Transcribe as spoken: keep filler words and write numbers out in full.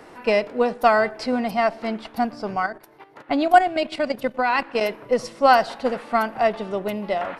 with our two and a half inch pencil mark, and you want to make sure that your bracket is flush to the front edge of the window.